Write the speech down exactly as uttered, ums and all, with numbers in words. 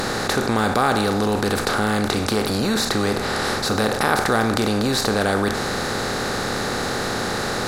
took my body a little bit of time to get used to it, so that after I'm getting used to that, I re-